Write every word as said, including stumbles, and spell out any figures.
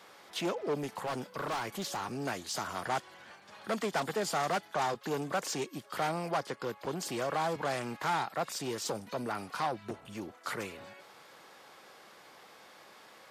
เชื้อโอมิครอนรายที่สามในสหรัฐรัฐมนตรีต่างประเทศสหรัฐกล่าวเตือนรัสเซียอีกครั้งว่าจะเกิดผลเสียร้ายแรงถ้ารัสเซียส่งกำลังเข้าบุกยูเครน